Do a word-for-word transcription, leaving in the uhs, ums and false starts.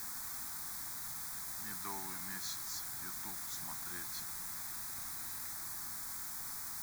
медовый месяц ютуб смотреть.